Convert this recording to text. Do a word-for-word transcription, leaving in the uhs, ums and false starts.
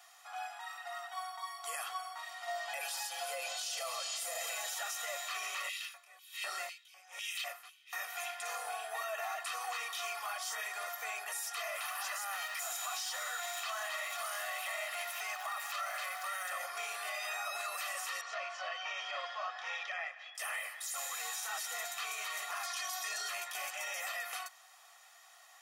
Yeah, A C H all day. As I step in, I can feel it heavy, heavy. Do what I do and keep my trigger finger steady. Just because my shirt plain and it fit my frame, don't mean that I will hesitate to end your fucking game. Damn, soon as I step in, I can feel it getting heavy.